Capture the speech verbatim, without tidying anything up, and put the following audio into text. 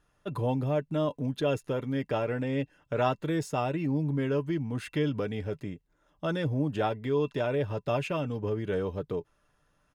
ઘોંઘાટના ઊંચા સ્તરને કારણે રાત્રે સારી ઊંઘ મેળવવી મુશ્કેલ બની હતી અને હું જાગ્યો ત્યારે હતાશા અનુભવી રહ્યો હતો.